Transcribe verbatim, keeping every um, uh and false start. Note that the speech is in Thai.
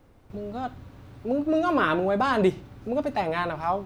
มึงก็มึงมึงก็หมามึงไว้บ้านดิมึงก็ไปแต่งงานกับเขา